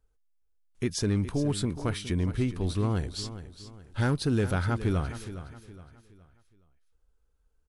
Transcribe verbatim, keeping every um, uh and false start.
It's an important question in people's lives. How to live a happy life.